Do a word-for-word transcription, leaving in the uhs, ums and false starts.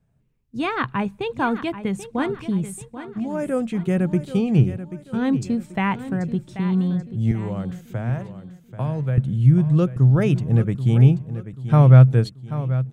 Yeah, I think yeah, I'll get I this one piece. one piece. Why don't you get a bikini? I'm too fat for a bikini. You aren't fat? I'll bet you'd look great in a bikini. How about this? How about